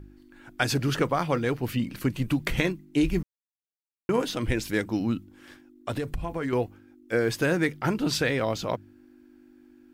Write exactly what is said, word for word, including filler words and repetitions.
Altså, du skal bare holde lav profil, fordi du kan ikke noget som helst ved at gå ud. Og der popper jo øh, stadigvæk andre sager også op.